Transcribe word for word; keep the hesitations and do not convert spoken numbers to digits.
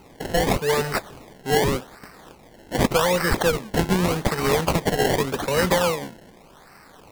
false ones where astrologers started digging into the ancient tradition, but Glendale